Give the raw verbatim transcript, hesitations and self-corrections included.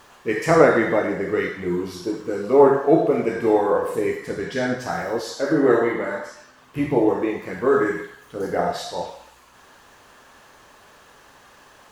They tell everybody the great news that the Lord opened the door of faith to the Gentiles. Everywhere we went, people were being converted to the gospel.